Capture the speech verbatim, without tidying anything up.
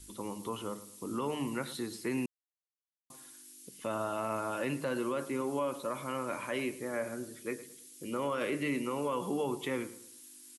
وتمنتاشر كلهم نفس السن. فانت دلوقتي هو بصراحة انا احيي فيها هانز فليك ان هو قدر ان هو هو وتشافي